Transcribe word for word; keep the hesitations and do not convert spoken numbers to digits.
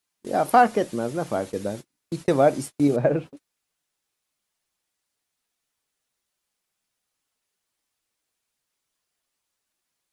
Ya fark etmez, ne fark eder? İti var, isteği var.